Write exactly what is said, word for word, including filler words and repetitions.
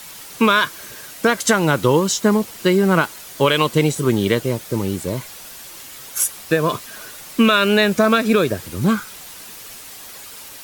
まあ、タクちゃんがどうしてもって言うなら、俺のテニス部に入れてやってもいいぜ。つっても、万年玉拾いだけどな。